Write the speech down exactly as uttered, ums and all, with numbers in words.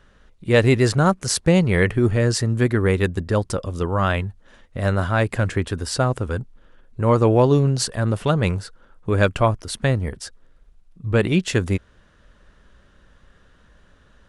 Yet it is not the Spaniard who has invigorated the delta of the Rhine and the high country to the south of it, nor the Walloons and the Flemings who have taught the Spaniards, but each of these